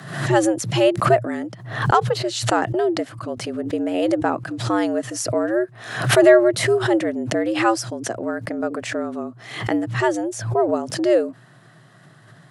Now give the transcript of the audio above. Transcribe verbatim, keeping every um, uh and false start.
Peasants paid quit rent. Alpatich thought no difficulty would be made about complying with this order, for there were two hundred thirty households at work in Bogucharovo, and the peasants were well-to-do.